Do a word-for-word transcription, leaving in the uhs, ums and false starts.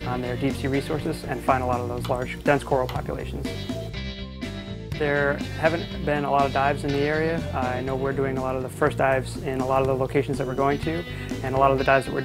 on their deep sea resources and find a lot of those large, dense coral populations. There haven't been a lot of dives in the area. I know we're doing a lot of the first dives in a lot of the locations that we're going to, and a lot of the dives that we're